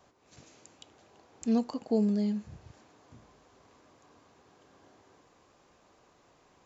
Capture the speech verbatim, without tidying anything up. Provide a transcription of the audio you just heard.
ну как умные